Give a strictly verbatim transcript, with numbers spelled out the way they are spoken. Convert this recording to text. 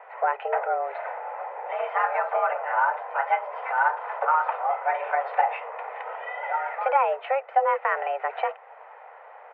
Whacking abroad. Please have your boarding card, identity card, passport ready for inspection. Today, troops and their families are checking.